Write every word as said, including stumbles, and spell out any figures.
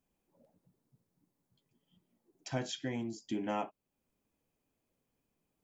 Touchscreens do not